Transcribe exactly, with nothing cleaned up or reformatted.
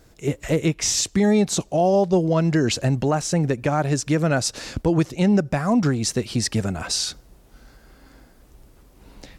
experience all the wonders and blessing that God has given us, but within the boundaries that he's given us.